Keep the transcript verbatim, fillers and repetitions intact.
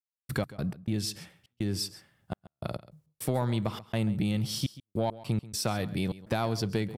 God. He is, he is uh, for me, behind me, and he walking beside me. Like, that was a big